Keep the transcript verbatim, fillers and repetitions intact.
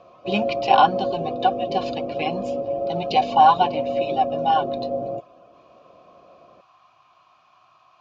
blinkt der andere mit doppelter Frequenz, damit der Fahrer den Fehler bemerkt.